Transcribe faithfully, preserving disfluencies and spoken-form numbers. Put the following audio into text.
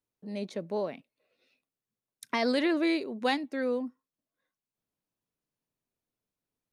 Nature Boy. I literally went through